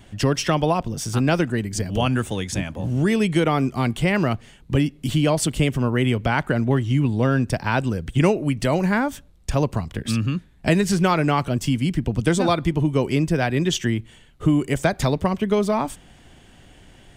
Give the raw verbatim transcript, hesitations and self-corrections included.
George Stroumboulopoulos is another great example. Wonderful example. Really good on, on camera, but he, he also came from a radio background where you learn to ad-lib. You know what we don't have? Teleprompters. Mm-hmm. And this is not a knock on T V people, but there's no. a lot of people who go into that industry who, if that teleprompter goes off,